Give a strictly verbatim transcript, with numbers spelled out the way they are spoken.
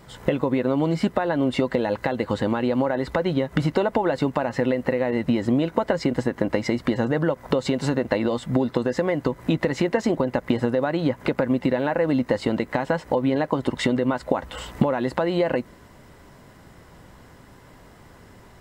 El gobierno municipal anunció que el alcalde José María Morales Padilla visitó la población para hacer la entrega de diez mil cuatrocientas setenta y seis piezas de bloc, doscientos setenta y dos bultos de cemento y trescientas cincuenta piezas de varilla, que permitirán la rehabilitación de casas o bien la construcción de más cuartos. Morales Padilla reiteró